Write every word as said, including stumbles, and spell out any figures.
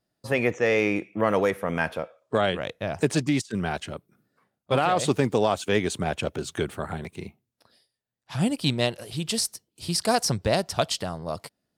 I think it's a run away from matchup. Right. Right. Yeah. It's a decent matchup. But okay. I also think the Las Vegas matchup is good for Heinicke. Heinicke, man, he just, he's got some bad touchdown luck.